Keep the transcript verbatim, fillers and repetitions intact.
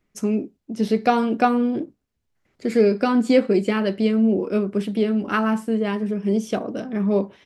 从就是刚刚就是刚接回家的边牧，呃，不是边牧，阿拉斯加就是很小的，然后